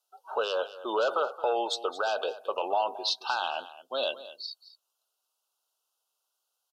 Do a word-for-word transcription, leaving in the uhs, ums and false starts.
where whoever holds the rabbit for the longest time wins.